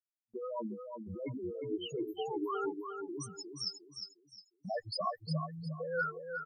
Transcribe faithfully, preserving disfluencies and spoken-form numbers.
Microsoft,